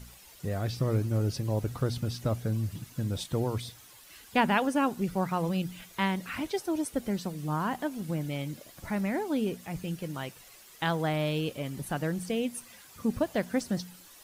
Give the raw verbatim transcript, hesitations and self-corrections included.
Yeah, I started noticing all the Christmas stuff in, in the stores. Yeah, that was out before Halloween. And I just noticed that there's a lot of women, primarily, I think, in like L A and the southern states, who put their Christmas